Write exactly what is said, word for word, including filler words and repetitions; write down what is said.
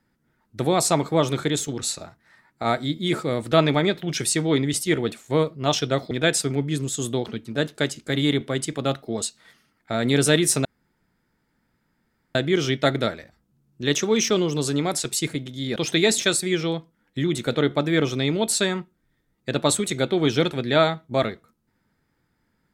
два самых важных ресурса. И их в данный момент лучше всего инвестировать в наши доходы. Не дать своему бизнесу сдохнуть, не дать карьере пойти под откос, не разориться на бирже и так далее. Для чего еще нужно заниматься психогигиеной? То, что я сейчас вижу, люди, которые подвержены эмоциям, это, по сути, готовые жертвы для барыг.